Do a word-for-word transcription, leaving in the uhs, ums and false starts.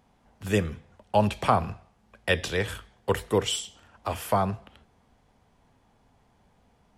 Ddim, ond pan, edrych, wrth gwrs, a phan.